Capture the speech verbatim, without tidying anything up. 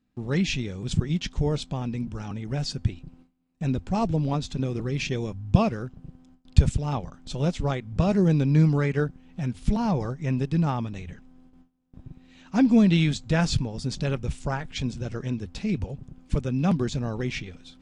ratios for each corresponding brownie recipe. And the problem wants to know the ratio of butter to flour. So let's write butter in the numerator and flour in the denominator. I'm going to use decimals instead of the fractions that are in the table for the numbers in our ratios.